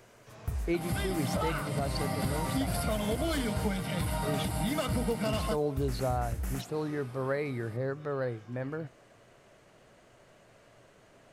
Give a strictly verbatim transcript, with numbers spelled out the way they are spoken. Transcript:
エーディーツー mistake que vai ser He stole his, uh, he stole your beret, your hair beret, remember?